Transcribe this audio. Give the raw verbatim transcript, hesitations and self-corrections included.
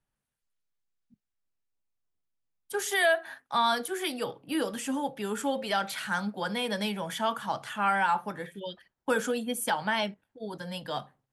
就是呃，就是有又有的时候，比如说我比较馋国内的那种烧烤摊儿啊，或者说或者说一些小卖铺的那个